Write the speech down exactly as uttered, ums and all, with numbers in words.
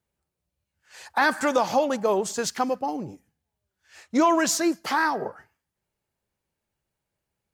after the Holy Ghost has come upon you. You'll receive power.